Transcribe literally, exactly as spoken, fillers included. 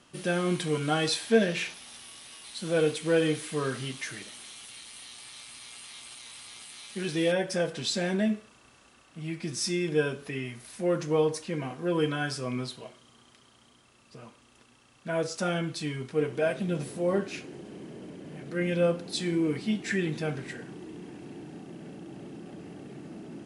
it down to a nice finish so that it's ready for heat treating. Here's the axe after sanding. You can see that the forge welds came out really nice on this one. So now it's time to put it back into the forge and bring it up to a heat treating temperature.